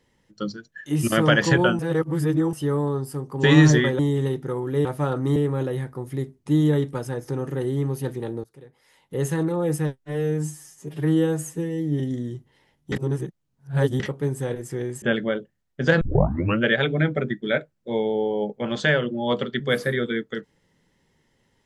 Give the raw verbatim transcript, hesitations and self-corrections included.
Entonces, Y no me son parece como tan... serios de emoción, son como, Sí, sí, ay, sí. baila y problema, familia, la hija conflictiva y pasa esto, nos reímos y al final nos cree. Esa no, esa es ríase y, y no sé, allí para pensar, eso es. Tal cual. Entonces, ¿mandarías alguna en particular? O, o no sé, algún otro tipo de serie, otro tipo de-